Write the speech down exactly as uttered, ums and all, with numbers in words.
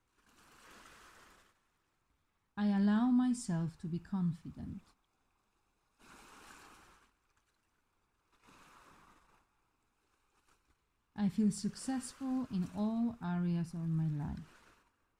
I allow myself to be confident. I feel successful in all areas of my life.